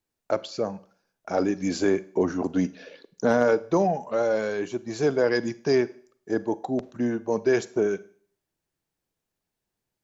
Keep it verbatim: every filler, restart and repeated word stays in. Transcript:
absent à l'Élysée aujourd'hui. Euh, donc, euh, je disais, la réalité est beaucoup plus modeste